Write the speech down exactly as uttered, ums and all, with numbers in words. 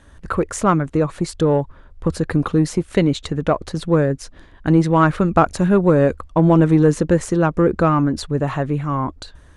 The quick slam of the office door put a conclusive finish to the doctor's words, and his wife went back to her work on one of Elizabeth's elaborate garments with a heavy heart.